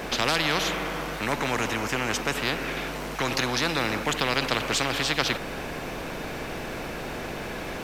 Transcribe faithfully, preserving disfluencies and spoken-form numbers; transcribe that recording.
Salarios, no como retribución en especie, contribuyendo en el impuesto a la renta a las personas físicas y